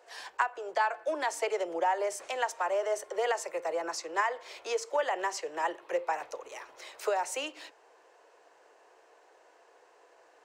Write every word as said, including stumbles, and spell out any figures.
a pintar una serie de murales en las paredes de la Secretaría Nacional y Escuela Nacional Preparatoria. Fue así